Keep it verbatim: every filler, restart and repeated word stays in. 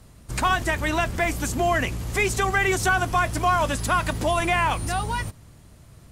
Contact when he left base this morning. If he's still radio silent by tomorrow, there's talk of pulling out. Know what?